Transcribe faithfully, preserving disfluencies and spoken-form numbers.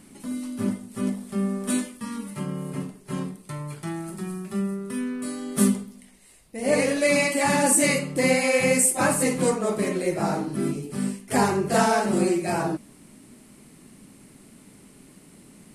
Per le casette sparse intorno per le valli cantano i galli.